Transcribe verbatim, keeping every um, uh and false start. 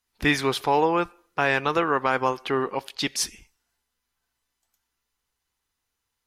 This was followed by another revival tour of Gypsy.